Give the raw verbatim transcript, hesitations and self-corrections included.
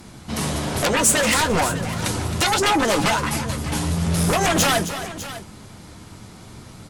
And once they had one, there was no going back. No one tried.